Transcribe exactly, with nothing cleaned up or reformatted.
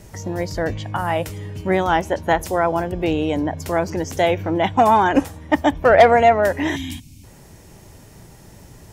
In research, I realized that that's where I wanted to be, and that's where I was going to stay from now on, forever and ever.